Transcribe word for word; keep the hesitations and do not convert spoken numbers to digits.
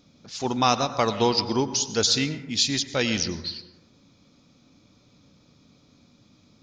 formada per dos grups de cinc i sis països.